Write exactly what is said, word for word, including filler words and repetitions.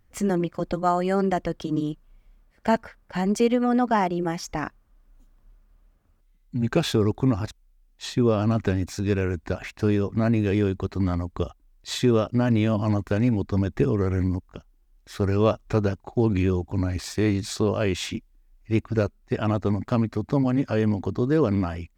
主の御言葉を読んだときに深く感じるものがありました。にかしょろくのはち、主はあなたに告げられた。人よ、何が良いことなのか。主は何をあなたに求めておられるのか。それはただ公義を行い、誠実を愛し、へりくだってあなたの神と共に歩むことではない。